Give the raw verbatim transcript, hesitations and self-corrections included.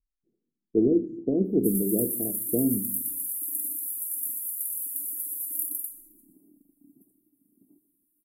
The lake sparkled in the red-hot sun.